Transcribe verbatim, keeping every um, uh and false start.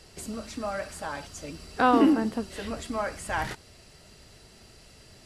It's much more exciting. Oh, fantastic. It's much more exciting.